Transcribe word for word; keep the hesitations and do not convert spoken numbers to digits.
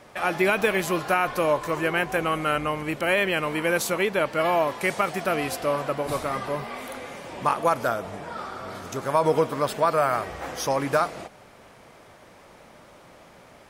Al di là del risultato, che ovviamente non, non vi premia, non vi vede sorridere, però che partita ha visto da bordo campo? Ma guarda, giocavamo contro una squadra solida,